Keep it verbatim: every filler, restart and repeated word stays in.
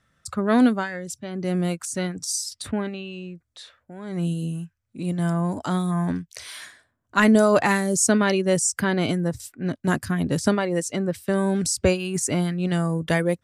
coronavirus pandemic since twenty twenty, you know. Um, I know as somebody that's kind of in the, not kind of, somebody that's in the film space and, you know, direct